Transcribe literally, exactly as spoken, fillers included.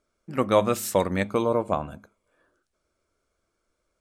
drogowe w formie kolorowanek.